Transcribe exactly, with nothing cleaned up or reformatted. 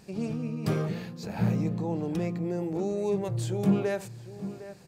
So how you gonna make me move with my two left?